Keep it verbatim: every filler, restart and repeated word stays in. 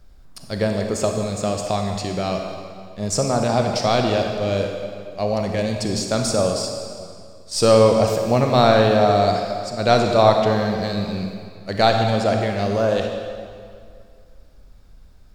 again, like the supplements I was talking to you about, and something that I haven't tried yet, but I want to get into is stem cells. So I th- one of my, uh, so my dad's a doctor, and, and a guy he knows out here in L A,